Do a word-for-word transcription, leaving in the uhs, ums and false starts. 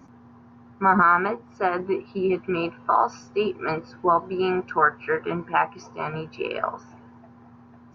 Mohammed said that he had made false statements while being tortured in Pakistani jails.